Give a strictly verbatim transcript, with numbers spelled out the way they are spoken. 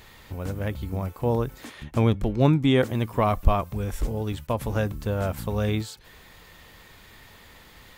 whatever the heck you want to call it. And we're going to put one beer in the crock pot with all these bufflehead uh, fillets.